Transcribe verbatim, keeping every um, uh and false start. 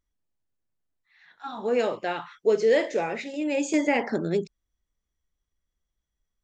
啊，我有的，我觉得主要是因为现在可能